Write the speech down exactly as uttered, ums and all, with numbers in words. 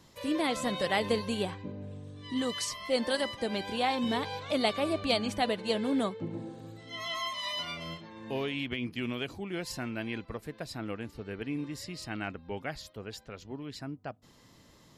Cina El Santoral del Día. Lux, Centro de Optometría Emma, en la calle Pianista Verdión uno. Hoy, veintiuno de julio, es San Daniel Profeta, San Lorenzo de Brindisi, San Arbogasto de Estrasburgo y Santa